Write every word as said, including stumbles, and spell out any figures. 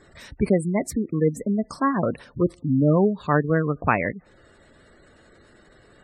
because NetSuite lives in the cloud with no hardware required.